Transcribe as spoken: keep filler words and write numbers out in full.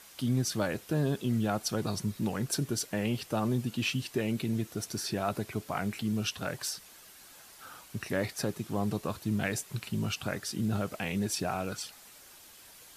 ging es weiter im Jahr zweitausendneunzehn, das eigentlich dann in die Geschichte eingehen wird, dass das Jahr der globalen Klimastreiks. Und gleichzeitig waren dort auch die meisten Klimastreiks innerhalb eines Jahres.